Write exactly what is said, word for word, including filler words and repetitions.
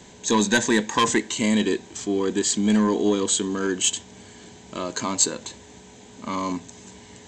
So it's definitely a perfect candidate for this mineral oil submerged uh, concept. Um,